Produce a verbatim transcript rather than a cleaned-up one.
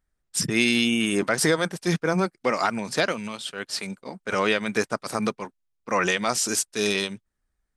Sí, básicamente estoy esperando, que- bueno, anunciaron, ¿no? Shrek cinco, pero obviamente está pasando por problemas, este.